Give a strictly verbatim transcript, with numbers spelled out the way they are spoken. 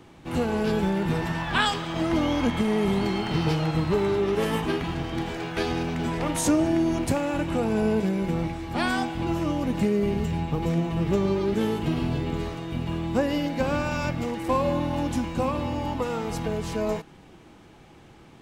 On the road again, on the road again. I'm so tired of crying. On the road again, I'm on the road again. I ain't got no phone to call my special.